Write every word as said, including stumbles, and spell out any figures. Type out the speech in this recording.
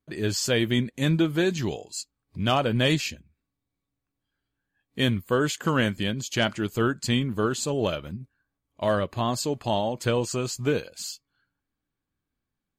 is saving individuals, not a nation. In First Corinthians chapter thirteen, verse eleven, our Apostle Paul tells us this: